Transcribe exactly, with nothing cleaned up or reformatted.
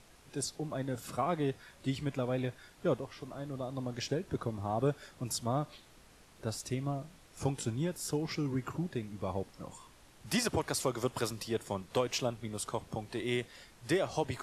es um eine Frage, die ich mittlerweile ja doch schon ein oder andere Mal gestellt bekommen habe, und zwar das Thema: Funktioniert Social Recruiting überhaupt noch? Diese Podcast-Folge wird präsentiert von deutschland Bindestrich koch Punkt de, der Hobby